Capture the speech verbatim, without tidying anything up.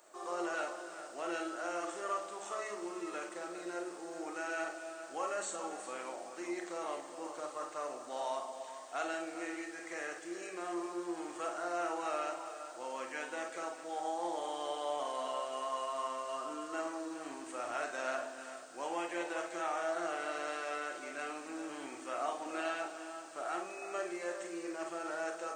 وللآخرة خير لك من الأولى ولسوف يعطيك ربك فترضى ألم يجدك يتيما فآوى ووجدك ضالا فهدى ووجدك عائلا فأغنى فأما اليتيم فلا تقهر